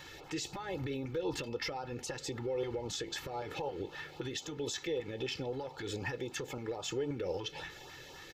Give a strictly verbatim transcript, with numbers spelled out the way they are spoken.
Despite being built on the tried and tested Warrior one sixty-five hull, with its double skin, additional lockers and heavy toughened glass windows,